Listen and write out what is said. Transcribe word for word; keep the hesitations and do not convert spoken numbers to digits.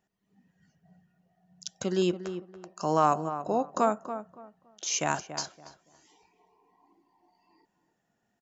Клип Клава Кока «Чат».